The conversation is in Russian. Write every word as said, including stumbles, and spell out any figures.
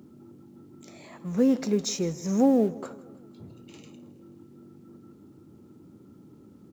выключи звук